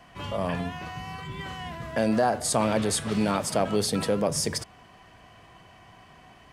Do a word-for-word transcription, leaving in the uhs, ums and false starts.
Um, and that song I just would not stop listening to about six times.